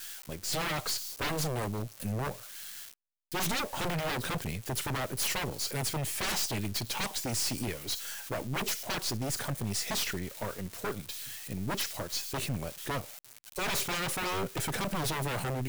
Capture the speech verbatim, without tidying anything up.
like Xerox, Barnes and Noble, and more. There's no hundred-year-old company that's without its struggles, and it's been fascinating to talk to these C E Os about which parts of these companies' history are important and which parts they can let go. That is fair for you. If a company is over one hundred